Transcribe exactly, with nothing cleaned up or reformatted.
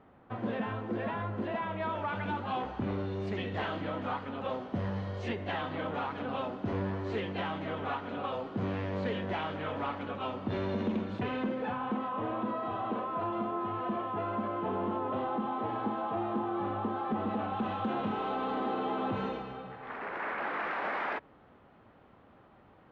Sit down, sit down, sit down, you're rocking the boat. Sit down, you're rocking the boat. Sit down, you're rocking the boat. Sit down, you're rocking the boat. Sit down, you're rocking the boat. Sit down.